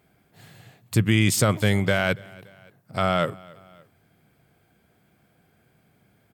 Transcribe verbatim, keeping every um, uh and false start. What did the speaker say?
to be something that uh,